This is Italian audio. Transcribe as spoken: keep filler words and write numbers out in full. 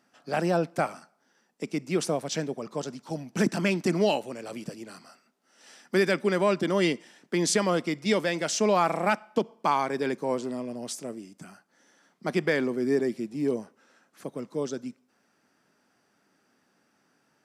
La realtà è che Dio stava facendo qualcosa di completamente nuovo nella vita di Naaman. Vedete, alcune volte noi pensiamo che Dio venga solo a rattoppare delle cose nella nostra vita. Ma che bello vedere che Dio fa qualcosa di